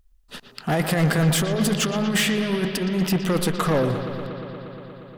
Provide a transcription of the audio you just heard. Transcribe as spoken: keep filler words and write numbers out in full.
I can control the drum machine with the MIDI protocol.